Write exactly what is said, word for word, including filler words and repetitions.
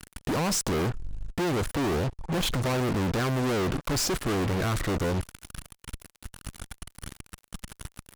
The ostler, being a fool, rushed violently down the road, vociferating after them.